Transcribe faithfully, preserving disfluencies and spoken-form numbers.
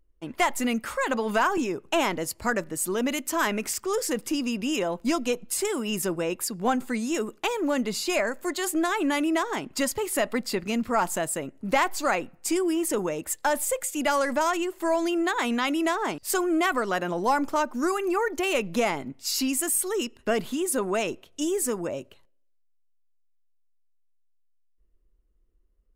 That's an incredible value. And as part of this limited time exclusive T V deal, you'll get two Ease Awakes, one for you and one to share for just nine ninety-nine. Just pay separate shipping and processing. That's right, two Ease Awakes, a sixty dollar value for only nine ninety-nine. So never let an alarm clock ruin your day again. She's asleep, but he's awake. Ease Awake.